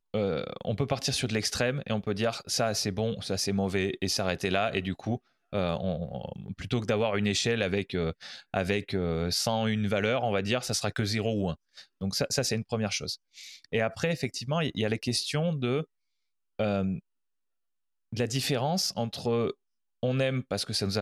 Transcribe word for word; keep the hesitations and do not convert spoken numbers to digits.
euh, on peut partir sur de l'extrême et on peut dire ça c'est bon, ça c'est mauvais et s'arrêter là. Et du coup, euh, on, plutôt que d'avoir une échelle avec, euh, avec euh, cent une valeurs, on va dire ça sera que zéro ou un. Donc ça, ça c'est une première chose. Et après, effectivement, il y a la question de, euh, de la différence entre on aime parce que ça nous